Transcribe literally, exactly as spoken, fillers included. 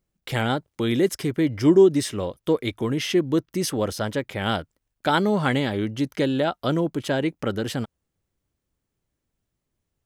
खेळांत पयलेच खेपे जूडो दिसलो तो एकुणीसशें बत्तीस वर्साच्या खेळांत, कानो हाणें आयोजीत केल्ल्या अनौपचारीक प्रदर्शनांत.